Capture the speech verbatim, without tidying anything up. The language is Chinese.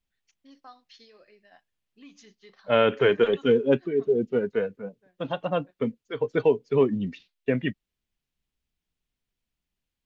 西方 P U A 的励志鸡汤。呃，对对对，呃，对对对对对，对但他但他本最后最后最后影片并